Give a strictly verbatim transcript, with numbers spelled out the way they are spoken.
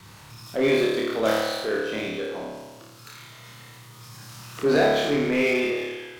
I use it to collect spare change at home. It was actually made